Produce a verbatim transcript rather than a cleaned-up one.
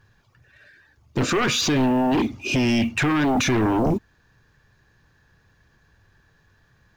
The first thing he turned to